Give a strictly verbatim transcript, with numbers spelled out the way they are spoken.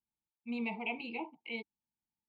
Mi mejor amiga, eh